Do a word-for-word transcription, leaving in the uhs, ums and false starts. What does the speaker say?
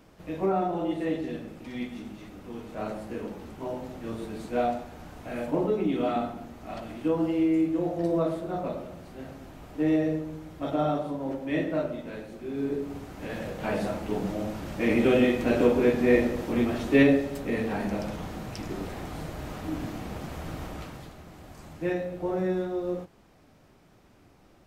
これはあのにせんいちねんのじゅういちにちの同時多発テロの様子ですが、この時には非常に情報が少なかったんですね。でまたそのメンタルに対する対策等も非常に立て遅れておりまして大変だったと聞いてございます。でこれ